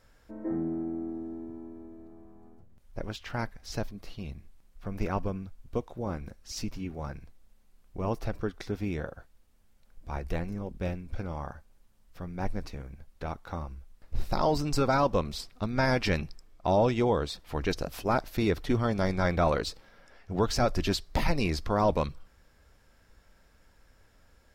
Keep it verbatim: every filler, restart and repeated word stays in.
That was track seventeen from the album Book one, C D one, Well-Tempered Clavier by Daniel Ben Pinar from Magnatune dot com. Thousands of albums, imagine, all yours for just a flat fee of two hundred ninety-nine dollars. It works out to just pennies per album.